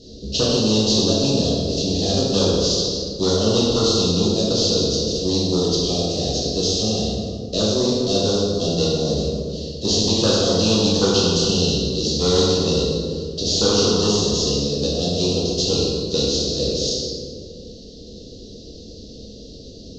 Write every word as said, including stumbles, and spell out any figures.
Checking in to let you know, if you haven't noticed, we're only posting new episodes of Three Words Podcast at this time, every other Monday morning. This is because our D and D coaching team is very committed to social distancing and been unable to take face-to-face.